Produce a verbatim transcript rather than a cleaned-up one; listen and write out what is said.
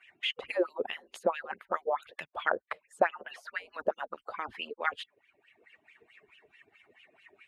lunch too, and so I went for a walk to the park, sat on a swing with a mug of coffee, watched